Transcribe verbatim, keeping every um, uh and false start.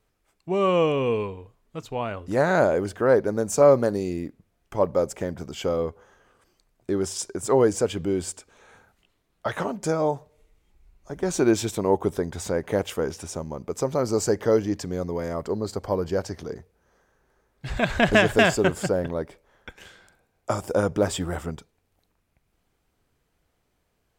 Whoa, that's wild. Yeah, it was great. And then so many Podbuds came to the show. It was, it's always such a boost. I can't tell. I guess it is just an awkward thing to say a catchphrase to someone, but sometimes they'll say Koji to me on the way out, almost apologetically. As if they're sort of saying like, oh, uh, bless you, Reverend.